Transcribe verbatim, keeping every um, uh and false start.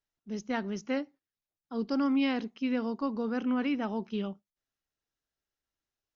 Besteak beste, autonomia erkidegoko gobernuari dagokio.